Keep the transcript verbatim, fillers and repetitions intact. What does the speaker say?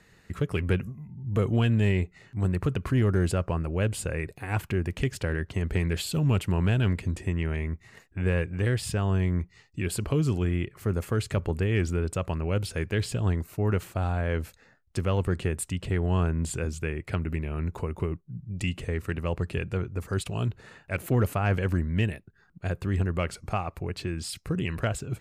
quickly. But but when they when they put the pre-orders up on the website after the Kickstarter campaign, there's so much momentum continuing that they're selling, you know, supposedly for the first couple days that it's up on the website, they're selling four to five developer kits, D K ones, as they come to be known, quote unquote, D K for developer kit, the, the first one, at four to five every minute at three hundred bucks a pop, which is pretty impressive.